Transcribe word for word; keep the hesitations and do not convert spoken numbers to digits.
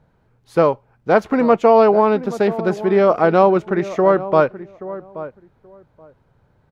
So that's pretty much all I wanted to say for this video. I know it was pretty short, but